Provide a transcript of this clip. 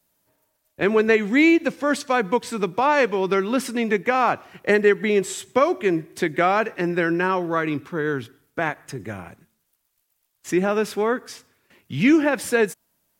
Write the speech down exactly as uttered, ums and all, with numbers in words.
And when they read the first five books of the Bible, they're listening to God, and they're being spoken to God, and they're now writing prayers back to God. See how this works? You have said